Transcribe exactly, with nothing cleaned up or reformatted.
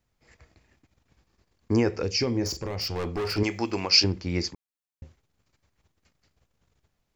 нет о чем я спрашиваю больше не буду машинки есть